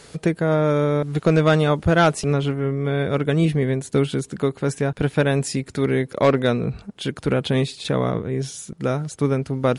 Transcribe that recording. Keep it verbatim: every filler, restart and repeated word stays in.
Dotyka wykonywania operacji na żywym organizmie, więc to już jest tylko kwestia preferencji, który organ czy która część ciała jest dla studentów bardziej